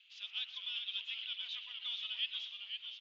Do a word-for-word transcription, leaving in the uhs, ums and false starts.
Al comando, la Zecchina ha perso qualcosa, la Henderson, la Henderson.